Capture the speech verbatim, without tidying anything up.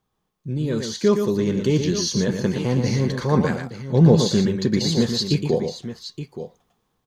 Neo skillfully engages Smith in hand-to-hand combat, almost seeming to be Smith's equal.